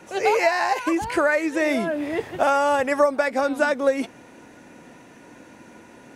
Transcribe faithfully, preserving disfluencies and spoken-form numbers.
Yeah, he's crazy. Oh, and everyone back home's ugly.